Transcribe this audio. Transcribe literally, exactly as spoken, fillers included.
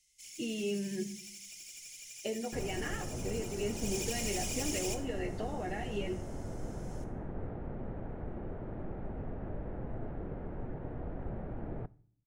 Y él no quería nada, porque ellos vivían en su mundo de negación, de odio, de todo, ¿verdad? Y él...